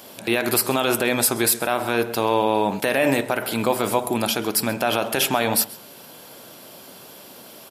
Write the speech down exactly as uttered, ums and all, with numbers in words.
Jak doskonale zdajemy sobie sprawę, to tereny parkingowe wokół naszego cmentarza też mają